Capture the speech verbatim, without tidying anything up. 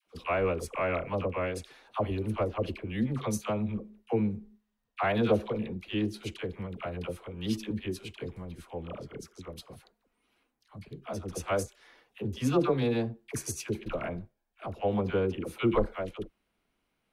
drei, weil es A ja immer dabei ist. Aber jedenfalls habe ich genügend Konstanten, um eine davon in P zu stecken und eine davon nicht in P zu stecken und die Formel also insgesamt zu erfüllen. Okay, also das heißt, in dieser Domäne existiert wieder ein R-Modell, die Erfüllbarkeit wird